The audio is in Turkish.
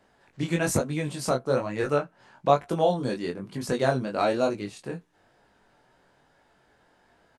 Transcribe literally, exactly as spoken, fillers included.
Bir güne sa- bir gün için saklarım ama ya da baktım olmuyor diyelim. Kimse gelmedi. Aylar geçti.